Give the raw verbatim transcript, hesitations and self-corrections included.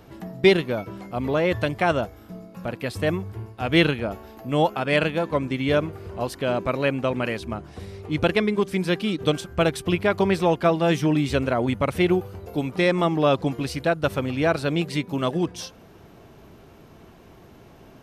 Berga, amb la E tancada, perquè estem a Berga, no a Berga, com diríem els que parlem del Maresme. I per què hem vingut fins aquí? Doncs per explicar com és l'alcalde Juli Gendrau, i per fer-ho comptem amb la complicitat de familiars, amics i coneguts.